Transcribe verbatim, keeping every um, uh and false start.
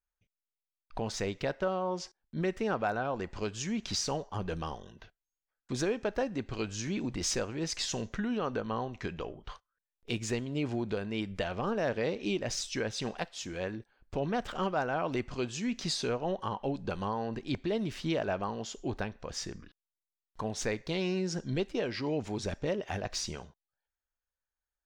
Conseil quatorze. Mettez en valeur les produits qui sont en demande. Vous avez peut-être des produits ou des services qui sont plus en demande que d'autres. Examinez vos données d'avant l'arrêt et la situation actuelle pour mettre en valeur les produits qui seront en haute demande et planifier à l'avance autant que possible. Conseil quinze. Mettez à jour vos appels à l'action.